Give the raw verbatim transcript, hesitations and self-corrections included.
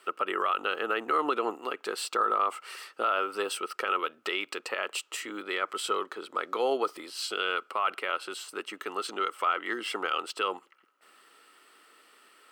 the Putty Ratna, and I normally don't like to start off uh, this with kind of a date attached to the episode, because my goal with these uh, podcasts is that you can listen to it five years from now and still